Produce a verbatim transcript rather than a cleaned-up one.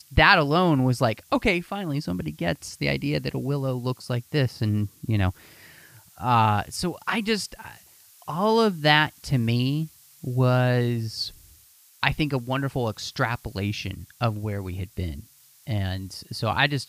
that alone was like, okay, finally somebody gets the idea that a willow looks like this, and, you know. Uh, so I just, all of that to me was, I think, a wonderful extrapolation of where we had been. And so I just,